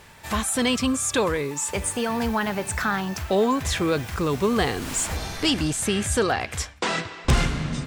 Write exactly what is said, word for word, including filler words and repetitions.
Fascinating stories. It's the only one of its kind. All through a global lens. B B C Select.